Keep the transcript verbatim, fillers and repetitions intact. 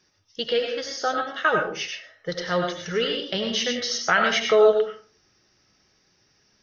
He gave his son a pouch that held three ancient Spanish gold